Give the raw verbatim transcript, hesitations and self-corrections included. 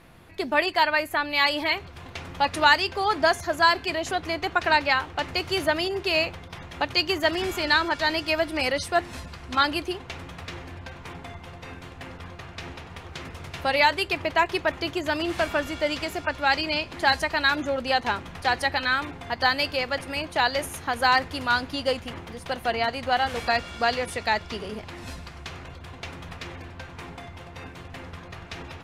की बड़ी कार्रवाई सामने आई है। पटवारी को दस हजार की रिश्वत लेते पकड़ा गया। पट्टे की जमीन के पट्टे की जमीन से नाम हटाने के एवज में रिश्वत मांगी थी। फरियादी के पिता की पट्टे की जमीन पर फर्जी तरीके से पटवारी ने चाचा का नाम जोड़ दिया था। चाचा का नाम हटाने के एवज में चालीस हजार की मांग की गई थी, जिस पर फरियादी द्वारा लोकायुक्त ग्वालियर शिकायत की गई है।